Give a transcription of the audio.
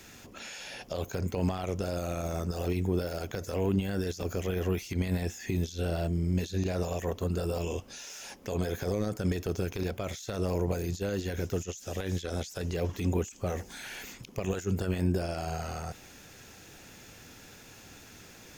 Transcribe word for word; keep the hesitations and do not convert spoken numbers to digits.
el cantó mar de, de l'Avinguda Catalunya, des del carrer Ruiz Jiménez fins a més enllà de la rotonda del, del Mercadona. També tota aquella part s'ha d'urbanitzar, ja que tots els terrenys han estat ja obtinguts per, per l'Ajuntament de